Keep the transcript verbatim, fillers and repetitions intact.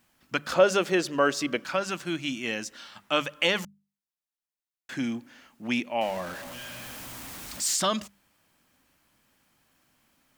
because of his mercy, because of who he is, of every who we are. Something